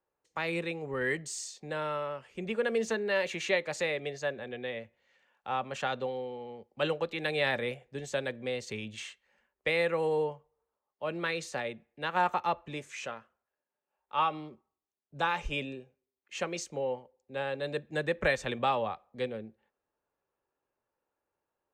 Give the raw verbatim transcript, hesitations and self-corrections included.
inspiring words na hindi ko na minsan na share kasi minsan ano na eh, uh, masyadong malungkot yung nangyari dun sa nag-message. Pero on my side, nakaka-uplift siya. Um, dahil siya mismo na, na, na-depress, halimbawa, ganun.